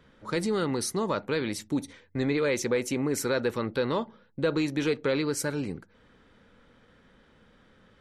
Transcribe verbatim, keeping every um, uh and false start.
Уходя, мы снова отправились в путь, намереваясь обойти мыс Ра-де-Фонтено, дабы избежать пролива Сарлинг.